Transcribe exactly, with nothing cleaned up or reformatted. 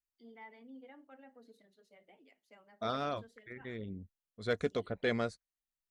la denigran por la posición social de ella, o sea, una posición Ah, social baja. ok. O sea que toca temas